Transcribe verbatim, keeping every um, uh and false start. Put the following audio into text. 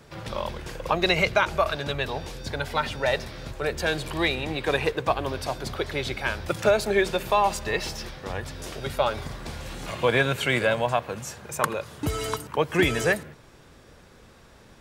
Oh my God. I'm going to hit that button in the middle. It's going to flash red. When it turns green, you've got to hit the button on the top as quickly as you can. The person who's the fastest right. will be fine. Well, the other three then, what happens? Let's have a look. What green is it?